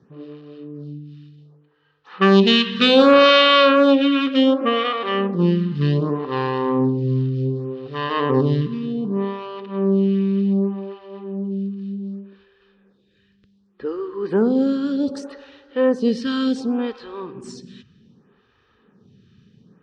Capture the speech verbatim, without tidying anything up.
Du sagst, es ist aus mit uns.